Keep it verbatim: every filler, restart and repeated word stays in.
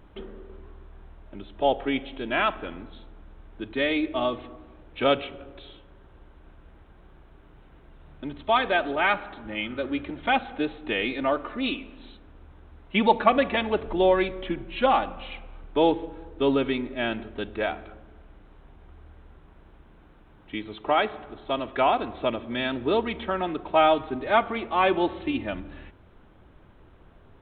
And as Paul preached in Athens, the day of judgment. And it's by that last name that we confess this day in our creeds. He will come again with glory to judge both the living and the dead. Jesus Christ, the Son of God and Son of Man, will return on the clouds, and every eye will see him,